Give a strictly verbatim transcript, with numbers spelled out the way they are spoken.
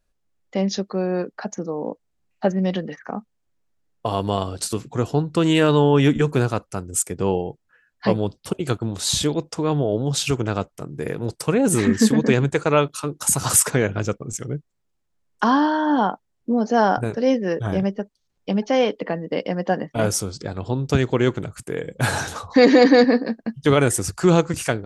転職活動を始めるんですか？ああ、まあ、ちょっとこれ本当にあの、よ、良くなかったんですけど、まあはい。もうとにかくもう仕事がもう面白くなかったんで、もうとりあえず仕事辞めてからか、かさかすかみたいな感じだったんですよね。ああ、もうじゃあ、で、とりあえずはい。やめちゃ、やめちゃえって感じでやめたんですあ、ね。そうです。あの、本当にこれ良くなくて、あの、一応あれなんですよ、空白期間